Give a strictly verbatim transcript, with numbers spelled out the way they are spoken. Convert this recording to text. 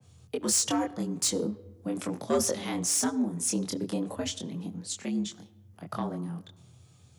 It was startling, too, when from close at hand someone seemed to begin questioning him strangely by calling out,